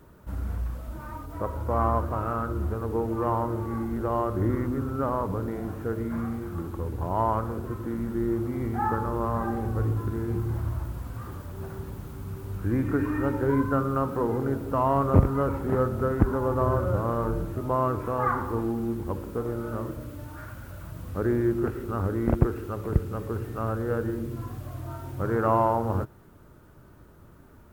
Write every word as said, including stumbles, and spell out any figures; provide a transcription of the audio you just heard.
तप्ताकांचन गौरांगी राधे वृंदावनेश्वरी भानुसुती देवी प्रणमामि हरिप्रिये। श्री कृष्ण चैतन्य प्रभु नित्यानंद श्री अद्वैत गदाधर शिवासादि गौर भक्तवृंद। हरे कृष्ण हरे कृष्ण कृष्ण कृष्ण हरे हरे हरे राम हरे